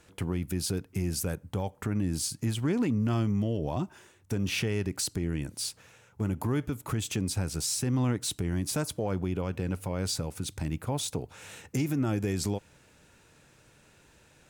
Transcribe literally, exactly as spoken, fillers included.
to revisit is that doctrine is, is really no more than shared experience. When a group of Christians has a similar experience, that's why we'd identify ourselves as Pentecostal. Even though there's